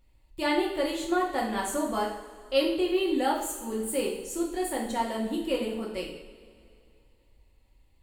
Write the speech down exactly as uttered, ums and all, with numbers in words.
त्याने Karishma तन्नासोबत MTV love स्कूलचे सूत्रसंचालनही केले होते.